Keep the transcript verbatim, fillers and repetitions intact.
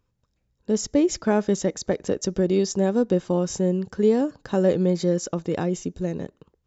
the spacecraft is expected to produce never-before-seen clear, coloured images of the icy planet